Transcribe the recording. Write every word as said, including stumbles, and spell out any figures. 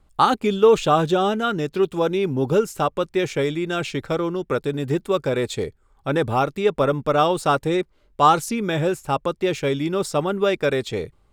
આ કિલ્લો શાહજહાંના નેતૃત્વની મુઘલ સ્થાપત્ય શૈલીના શિખરોનું પ્રતિનિધિત્વ કરે છે અને ભારતીય પરંપરાઓ સાથે પારસી મહેલ સ્થાપત્ય શૈલીનો સમન્વય કરે છે.